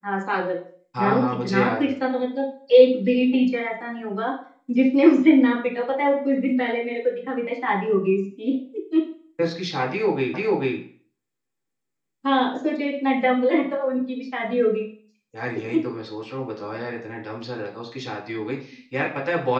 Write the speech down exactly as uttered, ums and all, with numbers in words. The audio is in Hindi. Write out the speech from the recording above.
हाँ, सागर। हाँ, यार वो हाँ, मुझे कितना याद है। पिटता था, मतलब एक भी टीचर ऐसा नहीं होगा जिसने उसे ना पिटा। पता है वो कुछ दिन पहले मेरे को दिखा भी था, शादी हो गई उसकी। तो उसकी शादी हो गई? हाँ, सोचो इतना डम लड़का, उनकी भी शादी हो गई। यार यही तो मैं सोच रहा हूँ, बताओ यार, इतना डम सा लड़का, उसकी शादी हो गई। यार पता है बहुत